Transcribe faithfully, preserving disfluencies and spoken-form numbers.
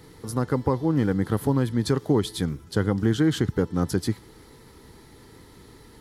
Знакам пагоні ля мікрафона Зміцер Костін. Цягам бліжэйшых пятнаццаці